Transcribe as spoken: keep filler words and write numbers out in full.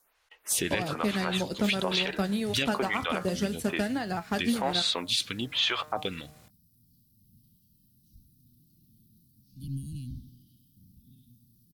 كان المؤتمر الوطني قد عقد جلسة على حد من sont disponibles sur abonnement.